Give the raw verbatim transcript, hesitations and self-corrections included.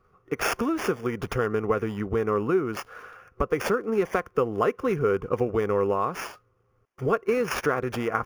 exclusively determine whether you win or lose, but they certainly affect the likelihood of a win or loss. What is strategy after